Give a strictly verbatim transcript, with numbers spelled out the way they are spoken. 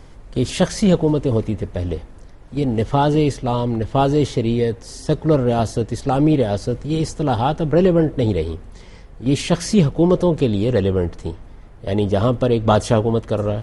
कि शख्सी हुकूमतें होती थी पहले, ये नफाज इस्लाम, नफाज शरीयत, सेकुलर रियासत, इस्लामी रियासत, ये इस्तिलाहात अब रेलेवेंट नहीं रही। ये शख्सी हुकूमतों के लिए रेलेवेंट थी, यानी जहाँ पर एक बादशाह हुकूमत कर रहा है,